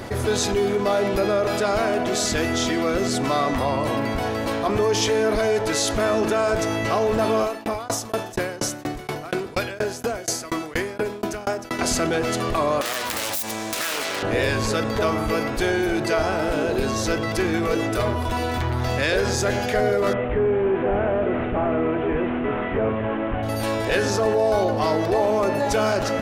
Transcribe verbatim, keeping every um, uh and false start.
If this knew my mother dad, who said she was my mom, I'm no sure how to spell dad, I'll never pass my test. And what is this I'm wearing, dad? A summit or is a dove a do, dad? Is a do a dove? Is a cow a coo, dad? A sparrow just a scout? Is a wall a wad, dad?